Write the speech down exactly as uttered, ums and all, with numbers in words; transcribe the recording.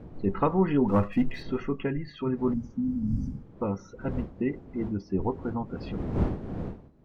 Ses travaux géographiques se focalisent sur l'évolution des espaces habités et de ses représentations.